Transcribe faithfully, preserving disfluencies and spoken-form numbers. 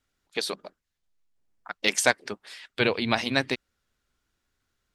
Que eso, exacto. Pero imagínate